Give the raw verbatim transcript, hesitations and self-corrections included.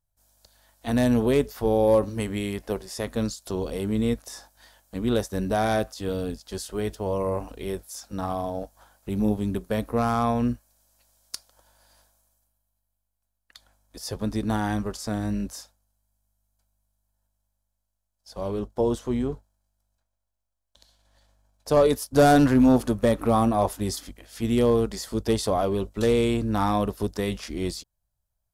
and then wait for maybe thirty seconds to a minute, maybe less than that. You just wait for it. Now removing the background. It's seventy-nine percent. So I will pause for you. So it's done. Remove the background of this video, this footage. So I will play now. The footage is